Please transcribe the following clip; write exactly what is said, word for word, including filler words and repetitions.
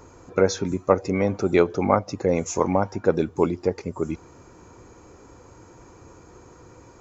presso il Dipartimento di Automatica e Informatica del Politecnico di